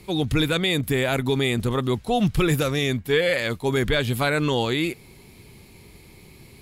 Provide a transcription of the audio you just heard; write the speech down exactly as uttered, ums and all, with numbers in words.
completamente argomento, proprio completamente, come piace fare a noi.